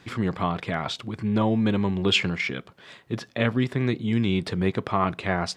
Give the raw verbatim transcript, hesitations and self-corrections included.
from your podcast with no minimum listenership. It's everything that you need to make a podcast